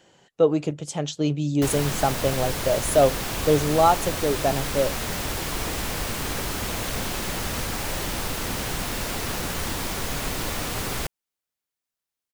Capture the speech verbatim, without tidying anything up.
but we could potentially be using something like this. So there's lots of great benefit.